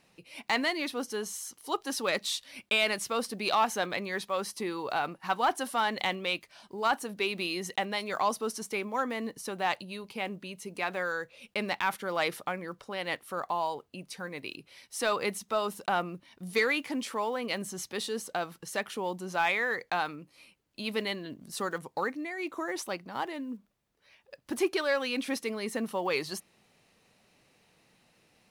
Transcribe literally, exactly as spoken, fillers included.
And then you're supposed to s- flip the switch, and it's supposed to be awesome, and you're supposed to um, have lots of fun and make lots of babies, and then you're all supposed to stay Mormon so that you can be together in the afterlife on your planet for all eternity. So it's both um, very controlling and suspicious of sexual desire, um, even in sort of ordinary course, like not in particularly interestingly sinful ways, just